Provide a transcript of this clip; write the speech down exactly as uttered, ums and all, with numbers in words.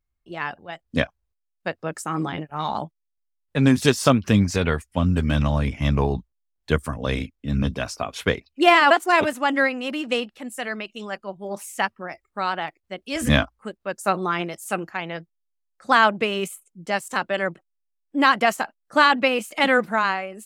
yeah, with yeah. QuickBooks Online at all. And there's just some things that are fundamentally handled differently in the desktop space. Yeah, that's why I was wondering, maybe they'd consider making like a whole separate product that isn't yeah. QuickBooks Online. It's some kind of cloud-based desktop, enter- not desktop, cloud-based enterprise